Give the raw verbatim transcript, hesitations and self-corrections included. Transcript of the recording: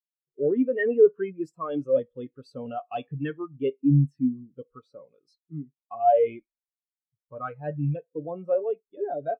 or even any of the previous times that I played Persona, I could never get into the Personas. Mm. I, but I hadn't met the ones I liked yet. Yeah, that